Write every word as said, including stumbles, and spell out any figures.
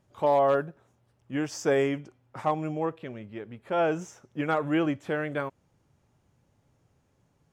card, you're saved. How many more can we get? Because you're not really tearing down